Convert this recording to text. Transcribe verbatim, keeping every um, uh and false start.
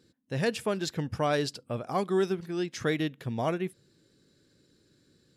The hedge fund is comprised of algorithmically traded commodity